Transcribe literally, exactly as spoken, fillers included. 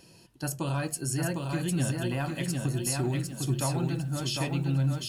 dass bereits sehr geringe Lärmexposition zu dauernden Hörschädigungen